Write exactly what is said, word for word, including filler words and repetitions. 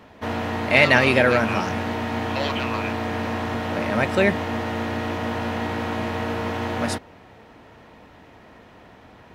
And now you gotta run high. Wait, am I clear?